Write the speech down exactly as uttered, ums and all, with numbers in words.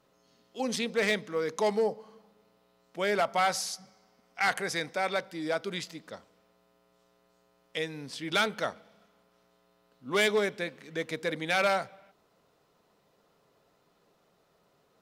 un simple ejemplo de cómo puede La Paz acrecentar la actividad turística. En Sri Lanka, luego de, de que terminara